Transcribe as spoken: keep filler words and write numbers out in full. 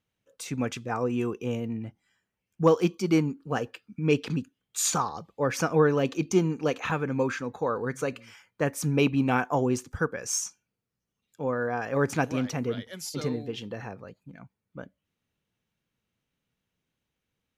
too much value in, well, it didn't like make me sob or something, or like it didn't like have an emotional core, where it's like, that's maybe not always the purpose, or uh, or it's not the right, intended right. so, intended vision to have, like, you know, but